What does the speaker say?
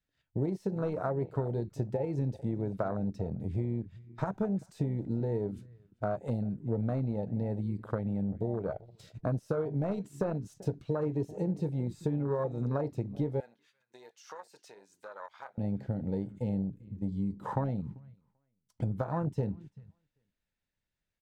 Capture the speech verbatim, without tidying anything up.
Recently, I recorded today's interview with Valentin, who happens to live uh, in Romania near the Ukrainian border. And so it made sense to play this interview sooner rather than later, given the atrocities that are happening currently in the Ukraine. And Valentin